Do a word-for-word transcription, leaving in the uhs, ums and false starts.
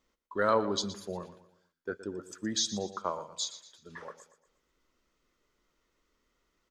Grau was informed that there were three smoke columns to the north.